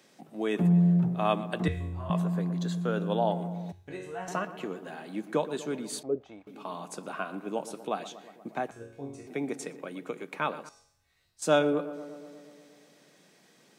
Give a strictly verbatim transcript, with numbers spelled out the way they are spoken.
with um, a different part of the finger just further along. But it's less accurate there. You've got this really smudgy part of the hand with lots of flesh compared to the pointed fingertip where you've got your callus. So